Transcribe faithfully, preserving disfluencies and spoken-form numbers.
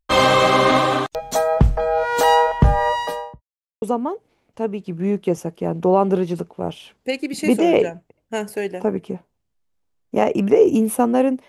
O zaman tabii ki büyük yasak, yani dolandırıcılık var. Peki bir şey Bir de soracağım. Ha söyle. tabii ki ya bir de insanların